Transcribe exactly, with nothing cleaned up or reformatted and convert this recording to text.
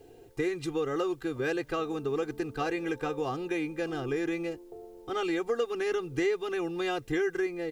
தேஞ்சு போற அளவுக்கு வேலைக்காகவும் இந்த உலகத்தின் காரியங்களுக்காகவும் அங்க இங்கன்னு அலையுறீங்க. ஆனால் எவ்வளவு நேரம் தேவனை உண்மையா தேடுறீங்க?